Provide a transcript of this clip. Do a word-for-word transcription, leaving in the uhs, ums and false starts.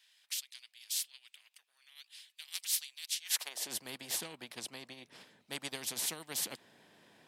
actually going to be a slow adopter or not. Now, obviously, niche use cases maybe so, because maybe maybe there's a service